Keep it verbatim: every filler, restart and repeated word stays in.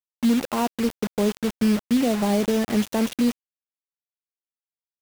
mundartlich gebräuchlichen An der Weide entstand schließlich